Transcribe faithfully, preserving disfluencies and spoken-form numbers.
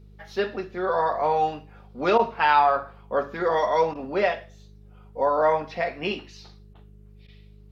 simply through our own willpower or through our own wits or our own techniques.